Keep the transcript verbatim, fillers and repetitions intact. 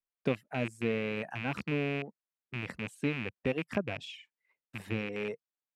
טוב, אז, אה, אנחנו נכנסים לפרק חדש, ו...